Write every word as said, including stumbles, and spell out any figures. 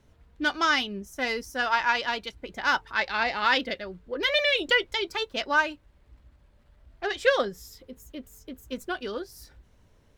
Not mine. So so I, I, I just picked it up. I, I, I don't know. No, no, no, you don't don't take it. Why? Oh, it's yours. It's it's it's it's not yours.